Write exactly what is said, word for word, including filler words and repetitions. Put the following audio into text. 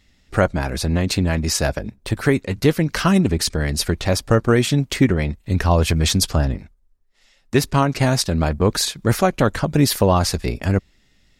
Prep Matters in nineteen ninety-seven to create a different kind of experience for test preparation, tutoring, and college admissions planning. This podcast and my books reflect our company's philosophy and